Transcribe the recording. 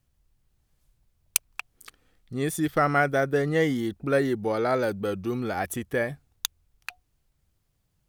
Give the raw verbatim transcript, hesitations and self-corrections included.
Nyisi ƒe amadede nye ɣi kple yibɔ la le gbe ɖum le ati te.